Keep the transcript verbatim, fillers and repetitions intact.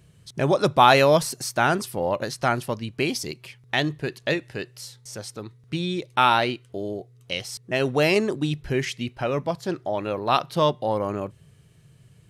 Now what the BIOS stands for, it stands for the Basic Input Output System, B I O S. Now when we push the power button on our laptop or on our